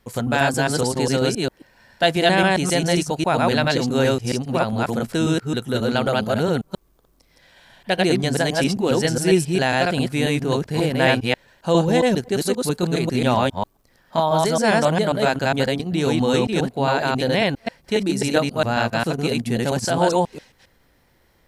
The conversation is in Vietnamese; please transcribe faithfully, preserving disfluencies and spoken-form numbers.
một phần ba dân số thế giới. Tại Việt Nam thì Gen Z có khoảng mười lăm triệu người, chiếm khoảng một phần tư lực lượng lao động cả nước. Đặc điểm nhận dạng chính của Gen Z là các thành viên thuộc thế hệ này hầu hết được tiếp xúc với công nghệ từ nhỏ. Họ dễ dàng đón nhận và cập nhật những điều mới thông qua Internet, thiết bị di động và các phương tiện truyền thông xã hội.